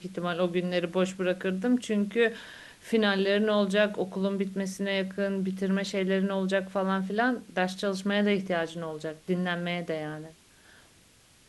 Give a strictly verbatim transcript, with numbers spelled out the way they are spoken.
ihtimal o günleri boş bırakırdım. Çünkü finallerin olacak, okulun bitmesine yakın, bitirme şeylerin olacak falan filan. Ders çalışmaya da ihtiyacın olacak. Dinlenmeye de yani.